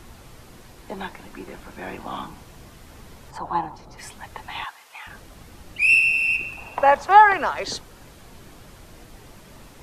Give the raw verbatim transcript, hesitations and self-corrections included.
They're not going to be there for very long. So why don't you just let them have it now? That's very nice.